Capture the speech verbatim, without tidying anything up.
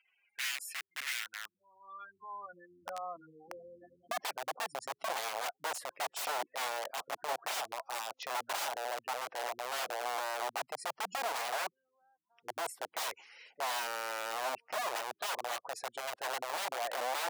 Da questa settimana, adesso che ci eh, approcciamo a celebrare la giornata della memoria il ventisette gennaio, visto che eh, il clima intorno a questa giornata della memoria è